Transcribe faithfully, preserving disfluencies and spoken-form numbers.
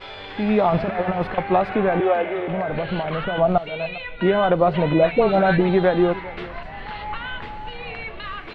कि आंसर आ जाना उसका प्लस की वैल्यू आएगी, एक हमारे पास माइनस का वन आ जाना है, ये हमारे पास निकला। तो डी की वैल्यू